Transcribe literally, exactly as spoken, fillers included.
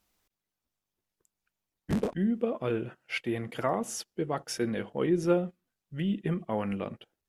Überall stehen grasbewachsene Häuser wie im Auenland.